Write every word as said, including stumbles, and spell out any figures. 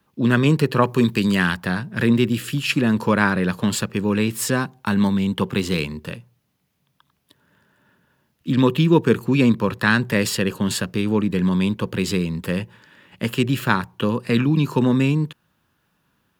Una mente troppo impegnata rende difficile ancorare la consapevolezza al momento presente. Il motivo per cui è importante essere consapevoli del momento presente è che di fatto è l'unico momento